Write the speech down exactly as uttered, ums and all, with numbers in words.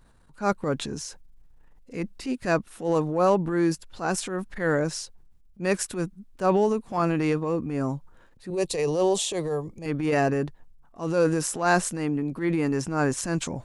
cockroaches. A teacup full of well-bruised plaster of Paris, mixed with double the quantity of oatmeal, to which a little sugar may be added, although this last named ingredient is not essential.